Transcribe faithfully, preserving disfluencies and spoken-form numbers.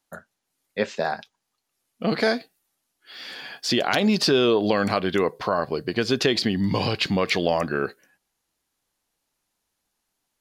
if that. Okay. See, I need to learn how to do it properly because it takes me much, much longer.